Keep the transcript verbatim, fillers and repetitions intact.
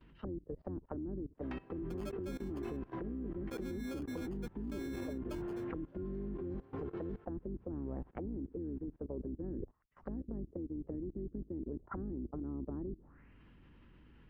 fight the sap from other things, then hold original dirt, bring the destination for infusion flavor, continuing dirt to face softened flour, and irresistible dessert. Start by saving thirty-three percent with Prime on all body